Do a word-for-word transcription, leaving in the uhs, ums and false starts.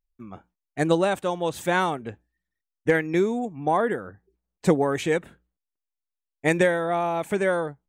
and the left almost found their new martyr to worship, and their uh, for their